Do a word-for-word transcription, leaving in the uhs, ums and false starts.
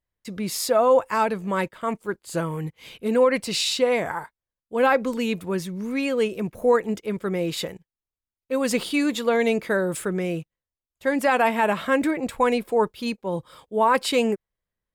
to be so out of my comfort zone in order to share what I believed was really important information. It was a huge learning curve for me. Turns out I had one hundred twenty-four people watching